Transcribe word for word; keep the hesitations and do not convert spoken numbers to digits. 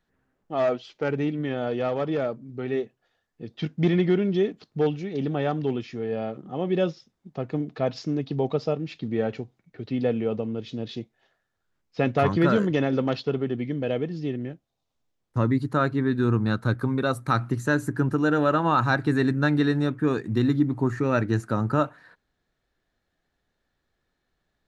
Abi süper değil mi ya? Ya var ya böyle e, Türk birini görünce futbolcu elim ayağım dolaşıyor ya. Ama biraz takım karşısındaki boka sarmış gibi ya. Çok kötü ilerliyor adamlar için her şey. Sen takip ediyor Kanka musun genelde maçları, böyle bir gün beraber izleyelim ya. tabii ki takip ediyorum ya. Takım biraz taktiksel sıkıntıları var ama herkes elinden geleni yapıyor. Deli gibi koşuyor herkes kanka.